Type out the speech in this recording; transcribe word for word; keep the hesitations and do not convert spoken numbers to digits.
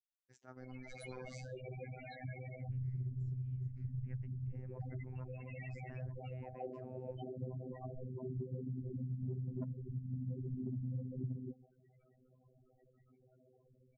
Esta vez fíjate que hemos retomado esta, que de hecho